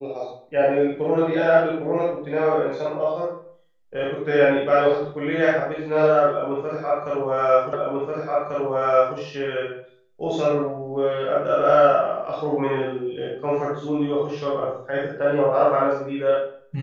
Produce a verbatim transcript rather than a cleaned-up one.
اللي حصل. يعني الكورونا دي، انا قبل الكورونا كنت ناوي ابقى انسان اخر. آه، كنت يعني بعد ما دخلت الكليه حبيت ان انا ابقى منفتح اكتر وابقى منفتح اكتر واخش اسر، وابدا بقى اخرج من الكومفورت زون دي واخش وابقى في الحياه التانيه واتعرف على ناس جديده.